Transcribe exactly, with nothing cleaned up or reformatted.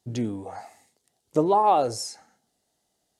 do. The laws